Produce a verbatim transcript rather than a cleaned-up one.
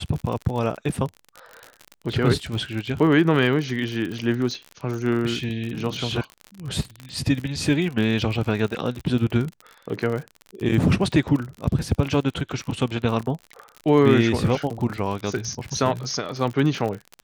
sport par rapport à la F un. Je Ok, sais pas oui. si tu vois ce que je veux dire. Oui, oui, non, mais oui, j'ai, j'ai- je l'ai vu aussi. Enfin, je, J'ai, j'en suis j'ai- encore. c'est- C'était une mini-série, mais genre j'avais regardé un épisode ou deux. Ok, ouais. Et franchement, c'était cool. Après, c'est pas le genre de truc que je consomme généralement, Ouais, ouais, je, mais c'est je vraiment comprends. cool, genre, regardez. C'est Franchement, c'est un, c'est c'est un- c'est un peu niche en vrai.